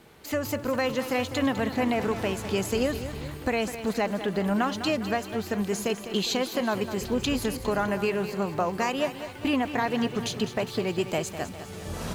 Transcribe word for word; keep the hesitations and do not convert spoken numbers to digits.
Брюксел се провежда среща на върха на Европейския съюз. През последното денонощие двеста осемдесет и шест са новите случаи с коронавирус в България при направени почти пет хиляди теста.